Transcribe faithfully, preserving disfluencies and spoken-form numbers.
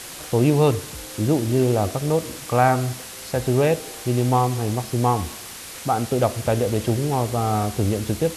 tối ưu hơn, ví dụ như là các nốt clamp, saturate, minimum hay maximum. Bạn tự đọc tài liệu về chúng và thử nghiệm trực tiếp